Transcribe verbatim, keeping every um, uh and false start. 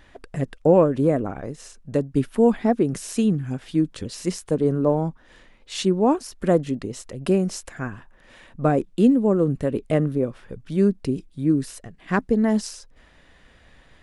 at all realized that before having seen her future sister-in-law, she was prejudiced against her by involuntary envy of her beauty, youth, and happiness,